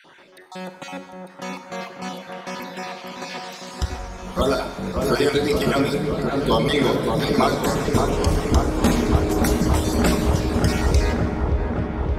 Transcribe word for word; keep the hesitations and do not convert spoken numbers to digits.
Hola, soy Enrique Quiñones, tu amigo, tu amigo Marcos.